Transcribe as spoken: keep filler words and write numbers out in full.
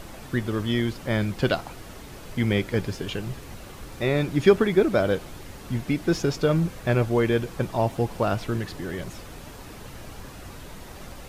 read the reviews, and ta-da, you make a decision. And you feel pretty good about it. You've beat the system and avoided an awful classroom experience.